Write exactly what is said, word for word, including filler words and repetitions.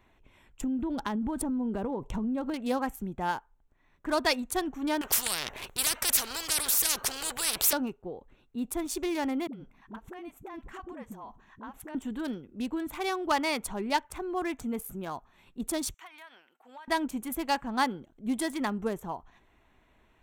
중동 안보 전문가로 경력을 이어갔습니다. 그러다 이천구 년 구월 이라크 전문가로서 국무부에 입성했고 이천십일 년에는 아프가니스탄 카불에서 아프간 주둔 미군 사령관의 전략 참모를 지냈으며 이천십팔 년 공화당 지지세가 강한 뉴저지 남부에서